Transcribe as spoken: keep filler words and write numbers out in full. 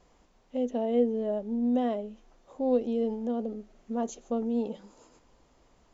It is May who is not much for me.